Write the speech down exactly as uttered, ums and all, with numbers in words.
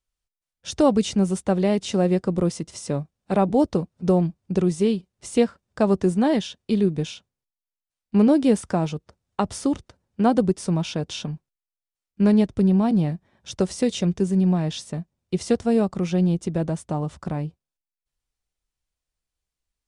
Что обычно заставляет человека бросить все – работу, дом, друзей, всех, кого ты знаешь и любишь? Многие скажут – абсурд, надо быть сумасшедшим. Но нет понимания, что все, чем ты занимаешься, и все твое окружение тебя достало в край.